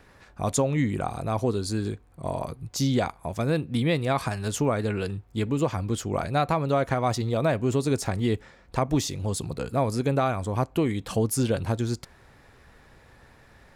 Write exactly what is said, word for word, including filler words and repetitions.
啊中裕啦，那或者是呃基亚、哦，反正里面你要喊得出来的人，也不是说喊不出来。那他们都在开发新药，那也不是说这个产业它不行或什么的。那我只是跟大家讲说，它对于投资人，它就是